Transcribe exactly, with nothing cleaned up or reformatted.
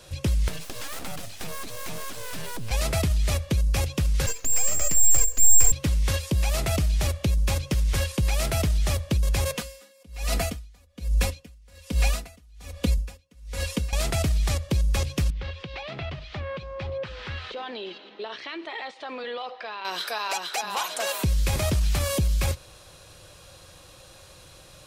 Johnny, la gente está muy loca. What the